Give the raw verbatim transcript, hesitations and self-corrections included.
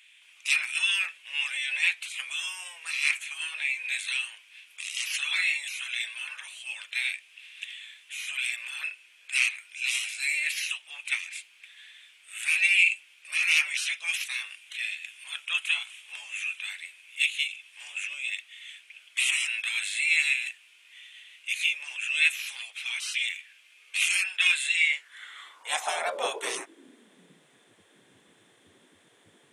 الآن مارionette تمام حرفان این نظام اجزای این سلیمان رو خورده. سلیمان در لحظه سقوط است. ولی من همیشه گفتم که ما دو تا موضوع داریم، یکی موضوع بیاندازیه، یکی موضوع فروپاشیه. بیاندازی یه کار با